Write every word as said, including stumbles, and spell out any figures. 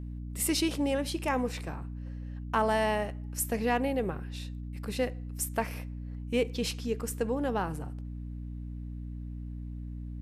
Ty jsi jejich nejlepší kámoška, ale vztah žádný nemáš. Jakože vztah je těžký jako s tebou navázat.